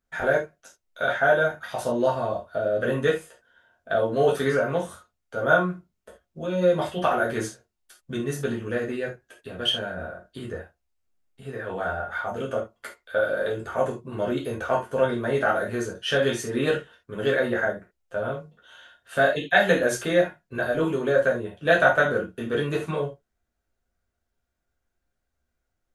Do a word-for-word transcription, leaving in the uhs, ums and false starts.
حالات آه، حالة حصل لها برين ديث أو موت في جذع المخ، تمام، ومحطوط على أجهزة. بالنسبة للولاية ديت يا باشا، إيه ده؟ إيه ده؟ هو حضرتك آه، أنت حاطط مريض، أنت حاطط راجل ميت على أجهزة، شاغل سرير من غير أي حاجة، تمام؟ فالأهل الأذكياء نقلوه لولاية تانية لا تعتبر البرين ديث موت.